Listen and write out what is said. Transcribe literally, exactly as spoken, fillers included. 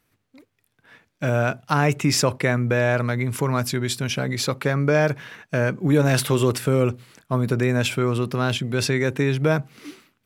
í té szakember, meg információbiztonsági szakember ugyanezt hozott föl, amit a Dénes fölhozott a másik beszélgetésbe,